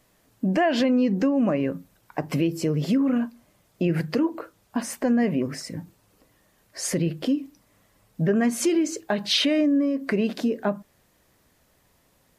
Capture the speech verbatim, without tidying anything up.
«Даже не думаю», — ответил Юра и вдруг остановился. С реки доносились отчаянные крики о